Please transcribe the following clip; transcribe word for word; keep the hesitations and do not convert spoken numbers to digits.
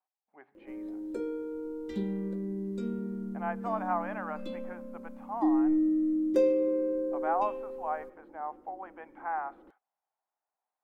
with Jesus. And I thought how interesting, because the baton of Alice's life has now fully been passed